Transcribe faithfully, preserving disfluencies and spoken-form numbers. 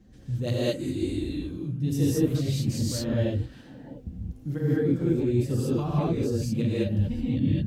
that this information can spread very quickly so the populace can get an opinion.